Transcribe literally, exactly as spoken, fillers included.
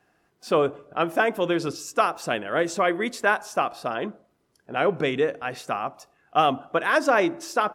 So I'm thankful there's a stop sign there, right? So I reached that stop sign, and I obeyed it. I stopped. Um, but as I stopped